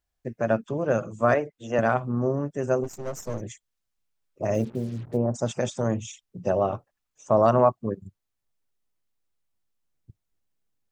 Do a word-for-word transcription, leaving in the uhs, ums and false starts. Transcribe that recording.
temperatura vai gerar muitas alucinações. É aí que tem essas questões dela falar uma coisa.